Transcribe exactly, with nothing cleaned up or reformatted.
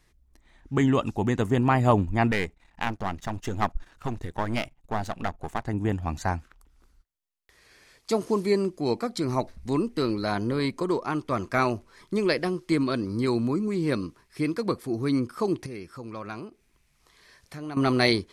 Bình luận của biên tập viên Mai Hồng nhan đề an toàn trong trường học không thể coi nhẹ qua giọng đọc của phát thanh viên Hoàng Sang. Trong khuôn viên của các trường học vốn tưởng là nơi có độ an toàn cao, nhưng lại đang tiềm ẩn nhiều mối nguy hiểm khiến các bậc phụ huynh không thể không lo lắng. Tháng năm năm nay,